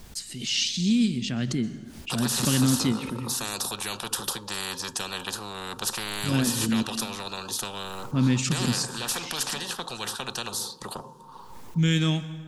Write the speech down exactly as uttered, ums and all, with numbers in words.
Ça fait chier, j'ai arrêté. J'ai arrêté de parler d'un entier. Ça introduit un peu tout le truc des, des éternels et tout, euh, parce que ouais, ouais, c'est super important genre dans l'histoire. Euh... Ouais, mais je trouve que la fin de post-crédit, je crois qu'on voit le frère de Thanos, je crois. Mais non.